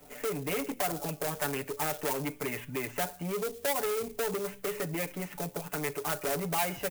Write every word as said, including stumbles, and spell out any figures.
tendente para o comportamento atual de preço desse ativo, porém podemos perceber aqui esse comportamento atual de baixa